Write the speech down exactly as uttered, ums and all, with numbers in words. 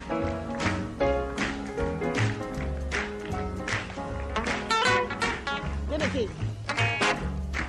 Ven aquí.